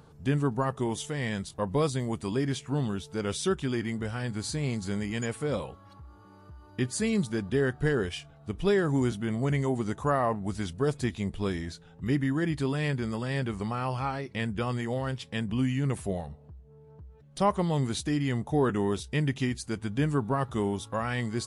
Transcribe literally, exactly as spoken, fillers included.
Denver Broncos fans are buzzing with the latest rumors that are circulating behind the scenes in the N F L. It seems that Derek Parrish, the player who has been winning over the crowd with his breathtaking plays, may be ready to land in the land of the Mile High and don the orange and blue uniform. Talk among the stadium corridors indicates that the Denver Broncos are eyeing this